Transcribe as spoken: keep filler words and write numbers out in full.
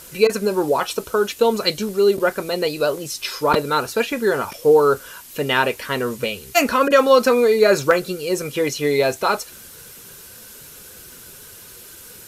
If you guys have never watched the Purge films, I do really recommend that you at least try them out, especially if you're in a horror fanatic kind of vein. And comment down below, tell me what your guys' ranking is. I'm curious to hear your guys' thoughts.